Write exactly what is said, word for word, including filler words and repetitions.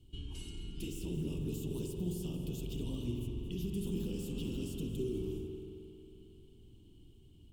Les semblables sont responsables de ce qui leur arrive, et je détruirai ce qu'il reste d'eux.